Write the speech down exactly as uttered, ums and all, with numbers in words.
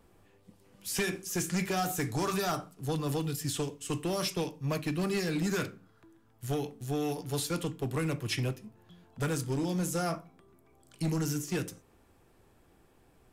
се се сликаат, се гордеат воднаводници со со тоа што Македонија е лидер во во во светот по број на починати, да не зборуваме за имунизацијата.